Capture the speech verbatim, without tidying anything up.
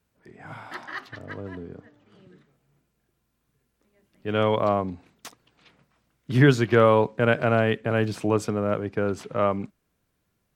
Yeah. Hallelujah. You know, um, years ago, and I and I and I just listened to that because um,